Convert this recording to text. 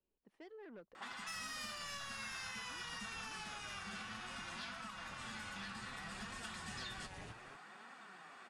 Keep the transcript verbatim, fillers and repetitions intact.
The fiddler looked up.